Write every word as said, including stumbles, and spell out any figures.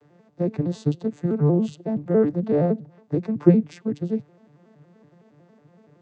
They can assist at funerals and bury the dead. They can preach, which is a